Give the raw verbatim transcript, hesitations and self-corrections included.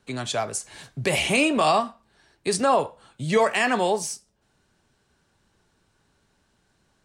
on Shabbos. Behema is no, your animals